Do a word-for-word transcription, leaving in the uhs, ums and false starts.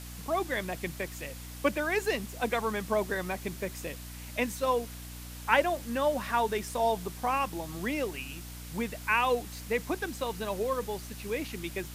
program that can fix it. But there isn't a government program that can fix it. And so I don't know how they solve the problem, really, without, they put themselves in a horrible situation because